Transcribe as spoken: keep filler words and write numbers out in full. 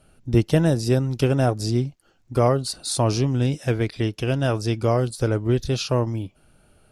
Des Canadian Grenadier Guards sont jumelés avec les Grenadier Guards de la British Army.